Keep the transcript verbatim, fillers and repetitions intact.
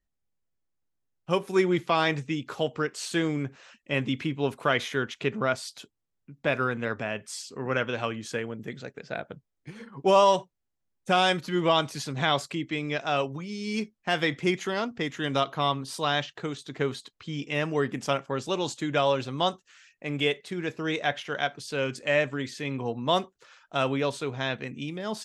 hopefully we find the culprit soon and the people of Christchurch can rest better in their beds, or whatever the hell you say when things like this happen. Well, time to move on to some housekeeping. Uh, we have a Patreon, patreon.com slash coast to coast PM, where you can sign up for as little as two dollars a month and get two to three extra episodes every single month. Uh, we also have an email,